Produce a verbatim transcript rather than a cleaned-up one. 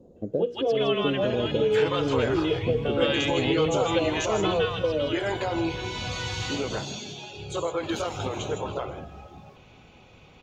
What's, What's going on, everyone? I rękami i nogami. Trzeba będzie zamknąć te portale.